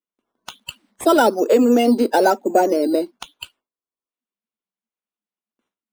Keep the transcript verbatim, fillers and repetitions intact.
Salah bụ emume ndị Alakụba na-eme.